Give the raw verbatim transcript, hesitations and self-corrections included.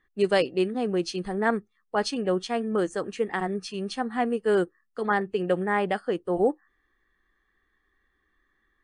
Như vậy, đến ngày mười chín tháng năm, quá trình đấu tranh mở rộng chuyên án chín trăm hai mươi G, Công an tỉnh Đồng Nai đã khởi tố